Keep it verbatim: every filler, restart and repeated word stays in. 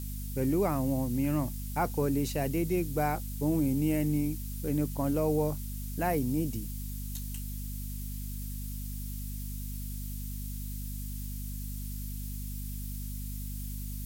pẹ̀lú àwọn mìíràn. A kò lè ṣàdédé gba ohun ìní ẹni ẹnìkan lọ́wọ́ láì nídìí.